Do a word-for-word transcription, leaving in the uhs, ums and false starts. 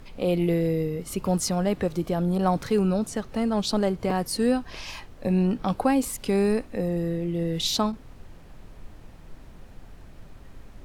Elle, euh, ces conditions-là peuvent déterminer l'entrée ou non de certains dans le champ de la littérature. Euh, en quoi est-ce que euh, le champ